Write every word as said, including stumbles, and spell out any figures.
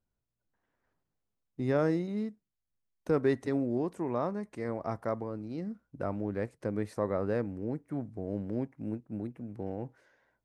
E aí também tem um outro lá, né? Que é a cabaninha da mulher, que também o salgado é muito bom, muito, muito, muito bom.